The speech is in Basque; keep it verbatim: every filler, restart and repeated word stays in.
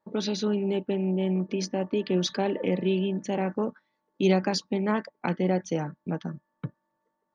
Prozesu independentistatik euskal herrigintzarako irakaspenak ateratzea, bata.